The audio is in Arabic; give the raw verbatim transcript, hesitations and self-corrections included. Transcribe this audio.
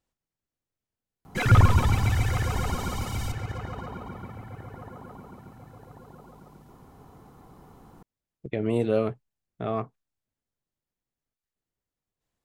جميل أوي. اه.